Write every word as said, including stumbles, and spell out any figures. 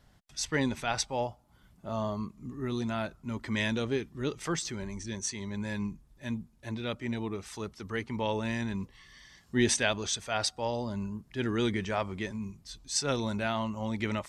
spraying the fastball, um, really not no command of it. Really, first two innings didn't seem, and then and ended up being able to flip the breaking ball in and reestablish the fastball, and did a really good job of getting settling down, only giving up